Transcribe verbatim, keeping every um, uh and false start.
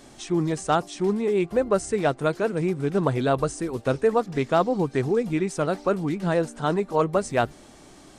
शून्य सात शून्य एक में बस से यात्रा कर रही वृद्ध महिला बस से उतरते वक्त बेकाबू होते हुए गिरी, सड़क पर हुई घायल। स्थानिक और बस यात्री